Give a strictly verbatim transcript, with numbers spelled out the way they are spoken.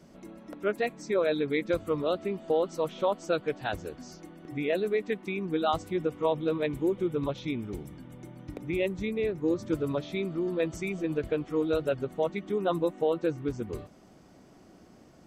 Protects your elevator from earthing faults or short-circuit hazards. The elevator team will ask you the problem and go to the machine room. The engineer goes to the machine room and sees in the controller that the forty-two number fault is visible.